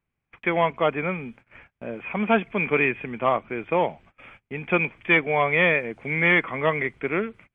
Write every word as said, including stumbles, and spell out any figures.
국제공항까지는 삼사십 분 거리에 있습니다. 그래서 인천국제공항에 국내외 관광객들을